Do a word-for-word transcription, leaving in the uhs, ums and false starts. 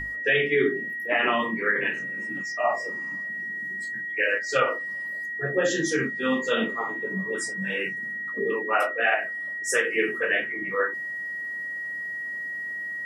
Thank you, panel, and the organizers. This is awesome. It's grouped together. So my question sort of builds on a comment that Melissa made a little while back, this idea of connecting your